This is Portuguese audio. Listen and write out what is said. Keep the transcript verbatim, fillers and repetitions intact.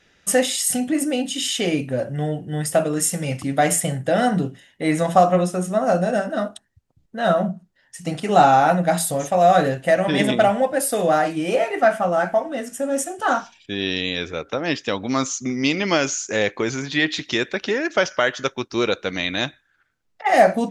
Você simplesmente chega num, num estabelecimento e vai sentando, eles vão falar pra você, você fala, não, não, não, não. Você tem que ir lá no garçom e falar, olha, quero uma mesa para Sim, uma pessoa. Aí ele vai falar qual mesa que você vai sentar. sim, exatamente. Tem algumas mínimas é, coisas de etiqueta que faz parte da cultura também, né? É, a